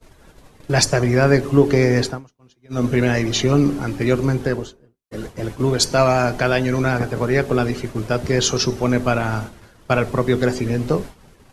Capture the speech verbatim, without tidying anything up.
la estabilidad del club que estamos consiguiendo en Primera División. Anteriormente, pues el, el club estaba cada año en una categoría, con la dificultad que eso supone para, para el propio crecimiento.